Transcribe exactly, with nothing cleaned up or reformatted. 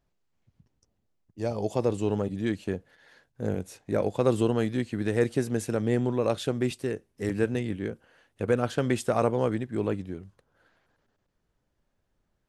Ya o kadar zoruma gidiyor ki. Evet. Ya o kadar zoruma gidiyor ki bir de herkes mesela memurlar akşam beşte evlerine geliyor. Ya ben akşam beşte arabama binip yola gidiyorum.